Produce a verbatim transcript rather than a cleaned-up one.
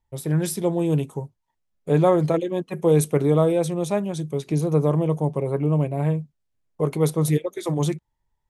Pues tiene un estilo muy único. Él lamentablemente pues perdió la vida hace unos años y pues quise tratármelo como para hacerle un homenaje, porque pues considero que su música